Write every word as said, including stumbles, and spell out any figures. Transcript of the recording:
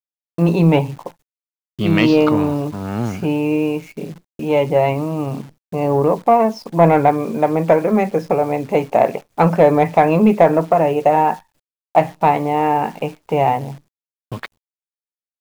y México. Y, y México. En, ah. Sí, sí. Y allá en, en Europa, bueno, la, lamentablemente solamente a Italia. Aunque me están invitando para ir a, a España este año. Okay.